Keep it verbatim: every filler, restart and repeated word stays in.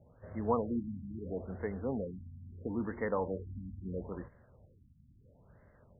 You want to leave these variables and things in there to lubricate all this and make everything.